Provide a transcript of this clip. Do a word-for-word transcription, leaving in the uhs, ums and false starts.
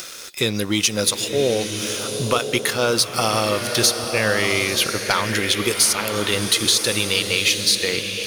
in the region as a whole, but because of disciplinary sort of boundaries, we get siloed into studying a nation state.